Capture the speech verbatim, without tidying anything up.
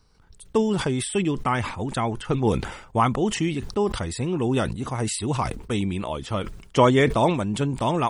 都係需要戴口罩出門。環保署亦都提醒老人以及係小孩避免外出。在野黨民進黨立